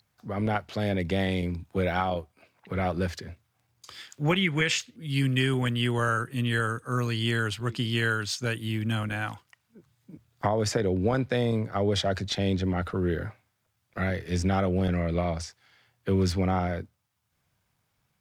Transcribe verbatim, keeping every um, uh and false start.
I'm not playing a game without without lifting. What do you wish you knew when you were in your early years, rookie years, that you know now? I always say the one thing I wish I could change in my career, right, is not a win or a loss. It was when I